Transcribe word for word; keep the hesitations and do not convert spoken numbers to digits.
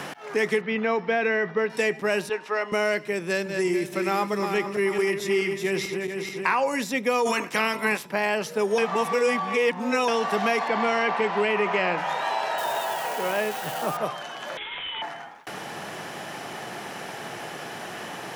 There could be no better birthday present for America than the phenomenal victory we achieved just hours ago when Congress passed the one we gave no to make America great again. Right?